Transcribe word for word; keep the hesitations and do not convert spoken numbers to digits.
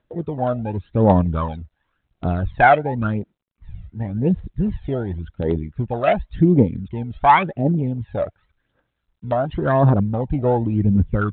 with the one that is still ongoing. Uh, Saturday night, man, this, this series is crazy because the last two games, games five and game six, Montreal had a multi-goal lead in the third